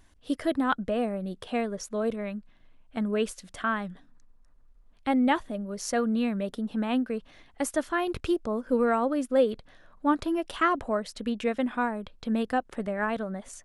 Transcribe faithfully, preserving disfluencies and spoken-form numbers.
He could not bear any careless loitering and waste of time. And nothing was so near making him angry as to find people who were always late wanting a cab horse to be driven hard to make up for their idleness.